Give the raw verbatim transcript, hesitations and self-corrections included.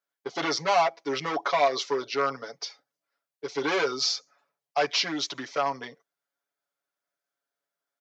If it is not, there's no cause for adjournment. If it is, I choose to be founding.